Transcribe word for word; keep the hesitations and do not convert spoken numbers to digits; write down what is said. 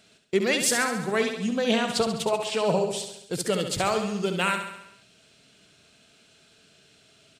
It may sound great. You may have some talk show host that's going to tell you the not.